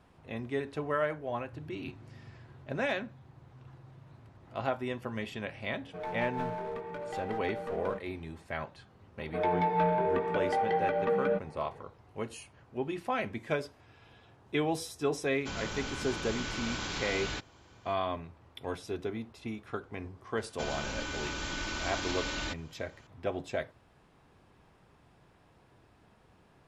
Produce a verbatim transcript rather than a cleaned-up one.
and get it to where I want it to be. And then I'll have the information at hand and send away for a new fount. Maybe the re- replacement that the Kirkmans offer, which will be fine because it will still say, I think it says W T K, um, or it says W T Kirkman Crystal on it, I believe. I have to look and check, double check.